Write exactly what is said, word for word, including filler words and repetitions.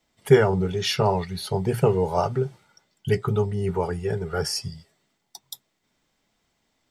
Les termes de l'échange lui sont défavorables, l'économie ivoirienne vacille.